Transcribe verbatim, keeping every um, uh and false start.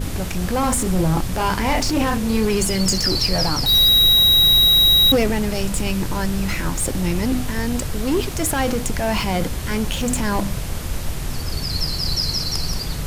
blocking glasses a lot, but I actually have a new reason to talk to you about that. We're renovating our new house at the moment, and we have decided to go ahead and kit out